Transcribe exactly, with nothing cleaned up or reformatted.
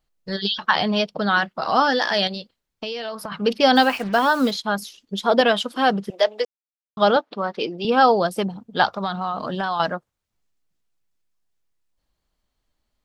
ليها حق ان هي تكون عارفة. اه لا يعني هي لو صاحبتي وانا بحبها مش هش... مش هقدر اشوفها بتتدبس غلط وهتأذيها واسيبها. لا طبعا هقول لها واعرفها.